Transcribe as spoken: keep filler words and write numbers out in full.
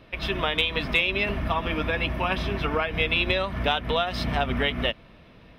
My name is Damien. Call me with any questions or write me an email. God bless. Have a great day.